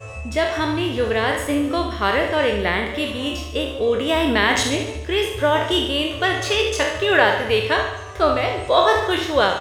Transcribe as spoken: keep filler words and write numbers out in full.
जब हमने युवराज सिंह को भारत और इंग्लैंड के बीच एक ओ डी आई मैच में क्रिस ब्रॉड की गेंद पर छह छक्के उड़ाते देखा तो मैं बहुत खुश हुआ।